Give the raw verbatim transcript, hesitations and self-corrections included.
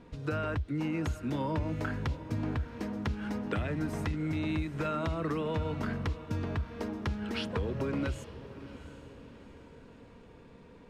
Дать не смог тайну семи дорог, чтобы нас